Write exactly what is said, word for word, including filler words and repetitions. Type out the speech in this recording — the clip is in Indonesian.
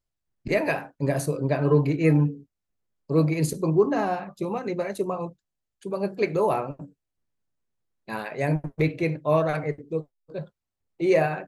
Dia nggak nggak su- nggak ngerugiin ngerugiin si pengguna, cuman ibaratnya cuma cuma ngeklik doang. Nah, yang bikin orang itu iya